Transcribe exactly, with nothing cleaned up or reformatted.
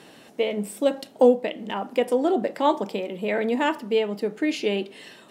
been flipped open. Now it gets a little bit complicated here, and you have to be able to appreciate